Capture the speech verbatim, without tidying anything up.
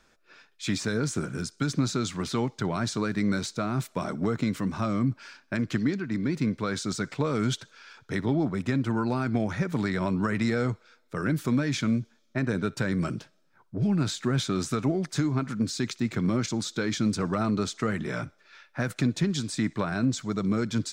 She says that as businesses resort to isolating their staff by working from home and community meeting places are closed, people will begin to rely more heavily on radio for information and entertainment. Warner stresses that all two hundred sixty commercial stations around Australia have contingency plans with emergency